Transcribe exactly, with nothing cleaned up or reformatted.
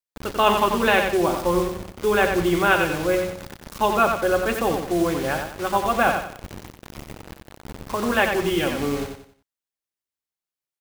แต่ตอนเขาดูแลกูอ่ะเขาดูแลกูดีมากเลยนะเว้ยเขาแบบไปรับไปส่งกูอย่างเงี้ยแล้วเขาก็แบบเขาดูแลกูดีอ่ะมึง